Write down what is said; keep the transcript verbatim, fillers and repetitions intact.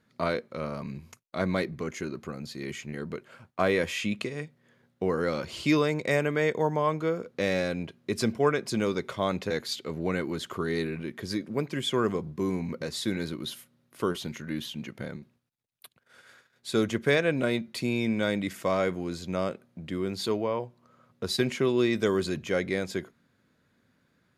I um I might butcher the pronunciation here, but Ayashike, or uh, healing anime or manga, and it's important to know the context of when it was created because it went through sort of a boom as soon as it was f- first introduced in Japan. So Japan in nineteen ninety-five was not doing so well. Essentially, there was a gigantic